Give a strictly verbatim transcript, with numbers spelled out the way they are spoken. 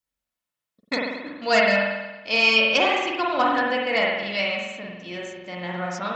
Bueno, eh, es así como bastante creativa en ese sentido, si tenés razón.